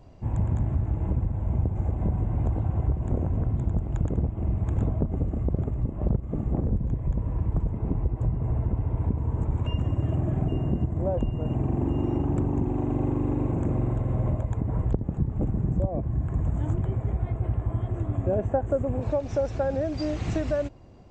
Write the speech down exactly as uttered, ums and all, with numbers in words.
Ja, ich dachte, du bekommst aus deinem Handy zu deinem